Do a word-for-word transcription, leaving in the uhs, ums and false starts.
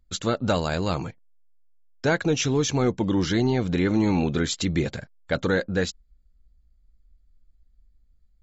Далай-ламы. Так началось мое погружение в древнюю мудрость Тибета, которая достигла